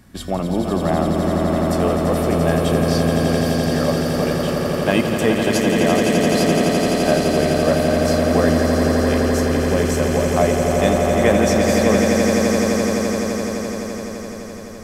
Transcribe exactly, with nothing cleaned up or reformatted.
Just want to move it around until it roughly matches with your other footage. Now you can take just the audio you see as a way to reference where your clear needs to be placed at what height. And again, this is sort of